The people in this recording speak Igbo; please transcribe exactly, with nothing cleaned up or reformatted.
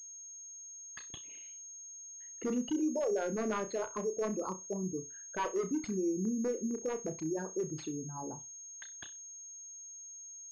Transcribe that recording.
Kirikiri bọọlụ anọ na-acha akwụkwọ ndụ akwụkwọ ndụ ka Obi tinyere n'ime nnukwu akpati ya o dosere n'ala.